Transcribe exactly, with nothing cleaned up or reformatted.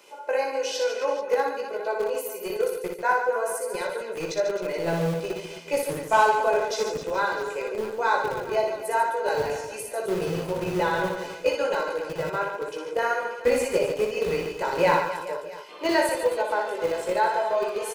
Premio Charlot, grandi protagonisti dello spettacolo, assegnato invece ad Ornella Muti, che sul palco ha ricevuto anche un quadro realizzato dall'artista Domenico Villano e donatogli da Marco Giordano, presidente di Re Italia Art. Nella seconda parte della serata poi